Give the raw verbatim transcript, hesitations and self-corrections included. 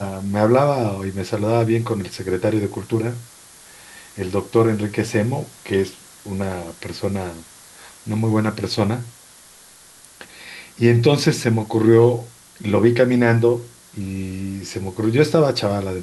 me hablaba y me saludaba bien con el secretario de Cultura, el doctor Enrique Semo, que es una persona, una muy buena persona. Y entonces se me ocurrió, lo vi caminando y se me ocurrió, yo estaba chavala,